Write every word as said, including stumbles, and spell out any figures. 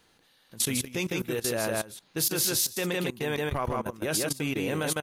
And so you, so you think, think of this as, this is a systemic, endemic problem at the S and P, the M S